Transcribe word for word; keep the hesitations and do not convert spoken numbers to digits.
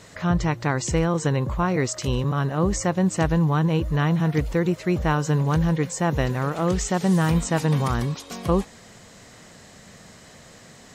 Contact our sales and inquires team on zero seven seven one eight nine three three one zero seven or zero seven nine seven one, zero